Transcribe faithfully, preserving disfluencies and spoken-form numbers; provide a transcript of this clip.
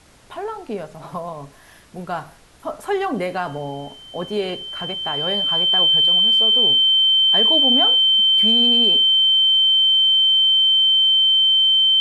팔랑귀여서 뭔가 설령 내가 뭐 어디에 가겠다, 여행 가겠다고 결정을 했어도 알고 보면 뒤